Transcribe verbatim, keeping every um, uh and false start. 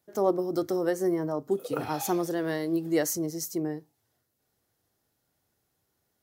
To, lebo ho do toho väzenia dal Putin. A samozrejme nikdy asi nezistíme,